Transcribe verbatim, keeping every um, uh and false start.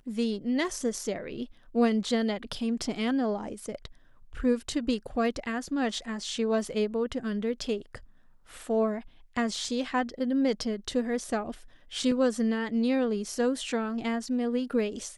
The necessary, when Janet came to analyze it, proved to be quite as much as she was able to undertake, for, as she had admitted to herself, she was not nearly so strong as Millie Grace,